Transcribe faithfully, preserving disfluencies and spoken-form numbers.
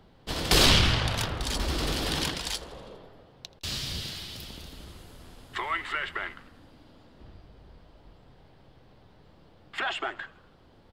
Throwing flashbang. Flashbang.